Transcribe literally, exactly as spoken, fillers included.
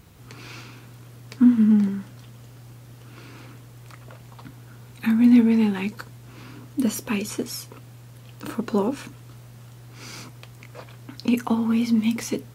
Mm-hmm. I really, really like the spices for plov. It always makes it